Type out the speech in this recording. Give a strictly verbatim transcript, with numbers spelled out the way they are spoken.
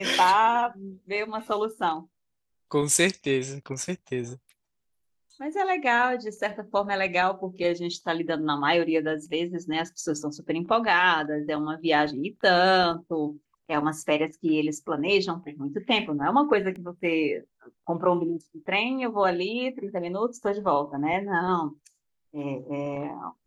tentar ver uma solução. Com certeza, com certeza. Mas é legal, de certa forma é legal, porque a gente está lidando na maioria das vezes, né? As pessoas estão super empolgadas, é uma viagem e tanto, é umas férias que eles planejam por muito tempo, não é uma coisa que você comprou um bilhete de trem, eu vou ali, trinta minutos, estou de volta, né? Não, é, é